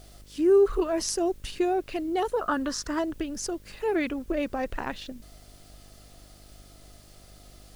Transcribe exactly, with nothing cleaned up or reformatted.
You who are so pure can never understand being so carried away by passion.